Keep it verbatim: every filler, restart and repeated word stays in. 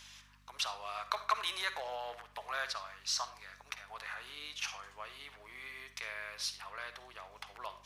咁就啊，今今年呢一個活動咧就係新嘅。咁其實我哋喺財委會嘅時候咧都有討論，